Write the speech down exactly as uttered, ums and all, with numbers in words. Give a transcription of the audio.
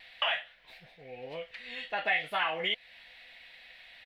โอ้โหแต่แต่งเสานี้